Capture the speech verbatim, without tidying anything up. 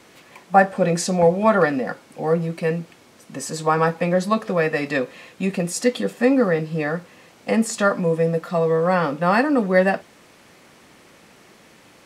by putting some more water in there. Or you can, this is why my fingers look the way they do, you can stick your finger in here and start moving the color around. Now I don't know where that